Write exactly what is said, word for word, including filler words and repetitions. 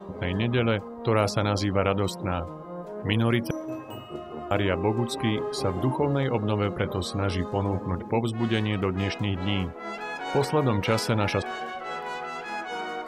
aj nedele, ktorá sa nazýva radostná. Minorita Mária Bogucký sa v duchovnej obnove preto snaží ponúknuť povzbudenie do dnešných dní. V poslednom čase naša